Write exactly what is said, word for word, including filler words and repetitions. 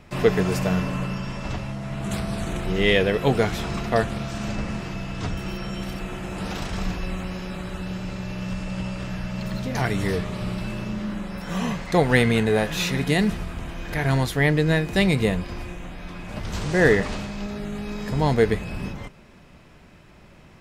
quicker this time. Yeah, there. Oh gosh, car. Get out of here. Don't ram me into that shit again. God, I almost rammed in that thing again. Barrier. Come on, baby.